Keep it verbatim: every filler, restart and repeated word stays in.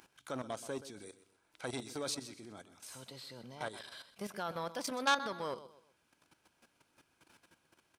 家の真っ最中で大変忙しい時期でもあります。そうですよね、はい、ですからあの私も何度も